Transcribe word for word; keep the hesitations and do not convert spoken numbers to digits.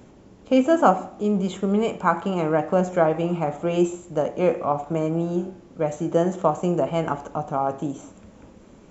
cases of indiscriminate parking and reckless driving have raised the ire of many residents forcing the hand of the authorities